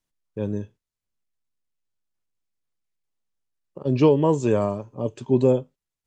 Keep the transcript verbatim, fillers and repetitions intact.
Yani bence olmaz ya. Artık o da